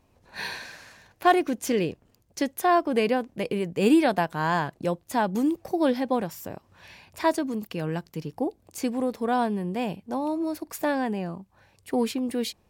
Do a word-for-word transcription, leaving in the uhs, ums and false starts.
팔이구칠 님. 주차하고 내려, 내, 내리려다가 옆차 문콕을 해버렸어요. 차주분께 연락드리고 집으로 돌아왔는데 너무 속상하네요. 조심조심